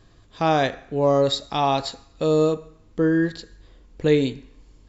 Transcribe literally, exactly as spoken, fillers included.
I was at a bird play.